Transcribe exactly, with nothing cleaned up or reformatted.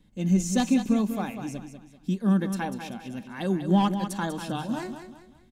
In his, in his second, second pro fight, fight, he's like, he earned a title shot. He's like, I want a title shot. What?